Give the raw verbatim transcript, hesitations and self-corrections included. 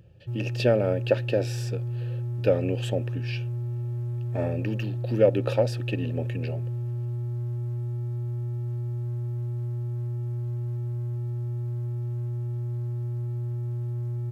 Il tient la carcasse d'un ours en peluche, un doudou couvert de crasse auquel il manque une jambe.